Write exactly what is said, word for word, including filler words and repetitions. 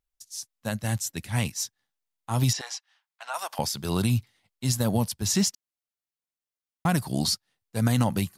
that that's the case. Avi says another possibility is that what's persisting in particles, they may not be